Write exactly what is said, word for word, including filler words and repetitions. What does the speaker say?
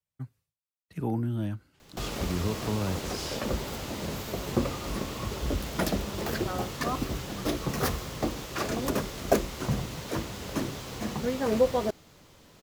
Ja. Det er gode nyheder, ja. Så vi håber på, at... 더 이상 못 박아.